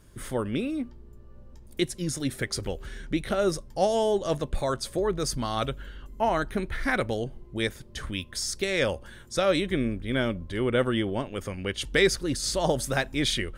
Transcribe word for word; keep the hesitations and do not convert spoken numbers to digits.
For me, it's easily fixable because all of the parts for this mod are compatible with Tweak Scale. So you can, you know, do whatever you want with them, which basically solves that issue.